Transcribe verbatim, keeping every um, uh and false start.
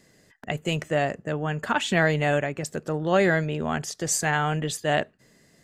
I think that the one cautionary note, I guess, that the lawyer in me wants to sound is that